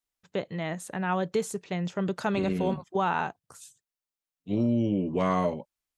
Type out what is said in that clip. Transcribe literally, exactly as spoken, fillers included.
fitness and our disciplines from becoming a form Mm. of works? Ooh, wow.